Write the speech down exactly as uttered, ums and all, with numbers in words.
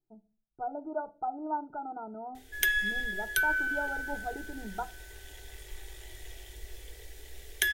ಪಳಗಿರೋ ಪೈಲ್ವಾನ್ ಕಣೋ ನಾನು. ನೀನು ರಕ್ತ ಕುಡಿಯೋವರೆಗೂ ಹೊಡಿತೀನಿ ಬಾ.